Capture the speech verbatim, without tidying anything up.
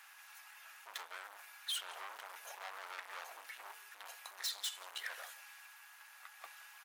De même, son rôle dans le programme évalue à Rubio une reconnaissance mondiale.